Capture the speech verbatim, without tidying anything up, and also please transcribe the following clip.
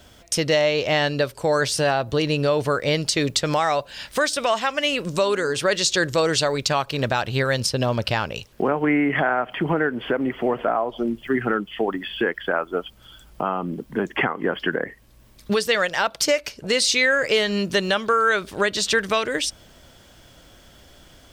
today and, of course, uh, bleeding over into tomorrow. First of all, how many voters, registered voters, are we talking about here in Sonoma County? Well, we have two hundred seventy-four thousand three hundred forty-six as of um, the count yesterday. Was there an uptick this year in the number of registered voters?